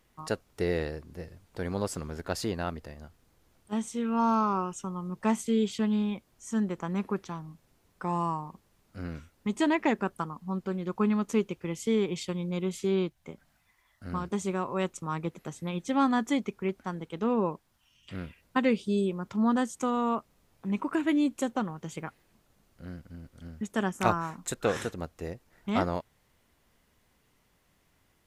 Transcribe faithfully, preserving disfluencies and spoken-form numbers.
ちゃって、で取り戻すの難しいなみたいな。私は、その昔一緒に住んでた猫ちゃんが、うんめっちゃ仲良かったの。本当にどこにもついてくるし、一緒に寝るしって。まあうん私がおやつもあげてたしね、一番懐いてくれてたんだけど、うんある日、まあ、友達と猫カフェに行っちゃったの、私が。うんうんうん。そしたらあ、さ、ちょっとちょっと待って。えあの